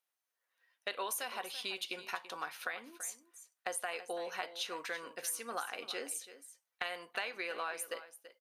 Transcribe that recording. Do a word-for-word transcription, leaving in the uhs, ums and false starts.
It also had a huge impact on my friends, as they all had children of similar ages, and they realised that